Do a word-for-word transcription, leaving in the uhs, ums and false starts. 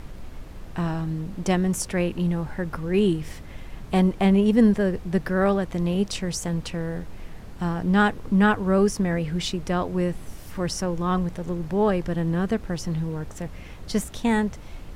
um, demonstrate, you know, her grief. And and even the, the girl at the nature center, uh, not not Rosemary, who she dealt with for so long with the little boy, but another person who works there, just can't